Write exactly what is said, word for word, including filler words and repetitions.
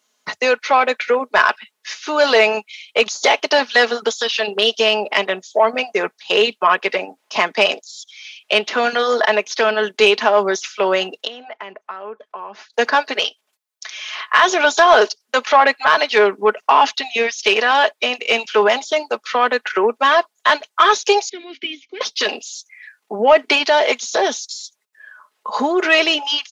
their product roadmap, fueling executive-level decision-making and informing their paid marketing campaigns. Internal and external data was flowing in and out of the company. As a result, the product manager would often use data in influencing the product roadmap and asking some of these questions. What data exists? Who really needs